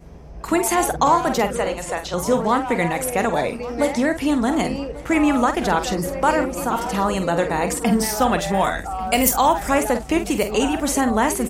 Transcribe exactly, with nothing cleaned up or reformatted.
Quince has all the jet-setting essentials you'll want for your next getaway, like European linen, premium luggage options, buttery soft Italian leather bags, and so much more. And is all priced at fifty to eighty percent less than